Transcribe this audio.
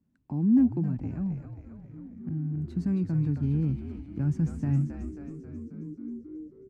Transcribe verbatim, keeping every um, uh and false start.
없는 꼬마래요. 음, 조성희 감독이 여섯 살